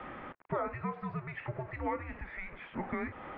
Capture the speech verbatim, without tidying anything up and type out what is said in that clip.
Pá, diga aos teus amigos para continuarem a ter filhos, ok?